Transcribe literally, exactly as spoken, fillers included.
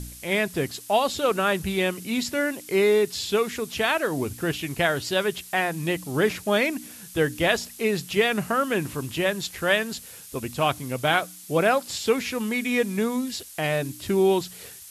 Antics. Also, nine p.m. Eastern, it's Social Chatter with Christian Karasevich and Nick Rishwain. Their guest is Jen Herman from Jen's Trends. They'll be talking about what else? Social media news and tools.